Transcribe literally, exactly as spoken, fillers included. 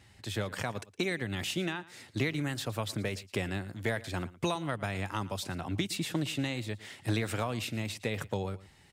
Dus ook ga wat eerder naar China. Leer die mensen alvast een beetje kennen. Werk dus aan een plan waarbij je aanpast aan de ambities van de Chinezen. En leer vooral je Chinese tegenpolen